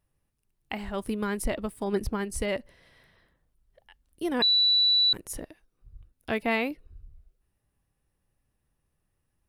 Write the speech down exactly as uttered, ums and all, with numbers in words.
a healthy mindset, a performance mindset, you know, mindset. Okay?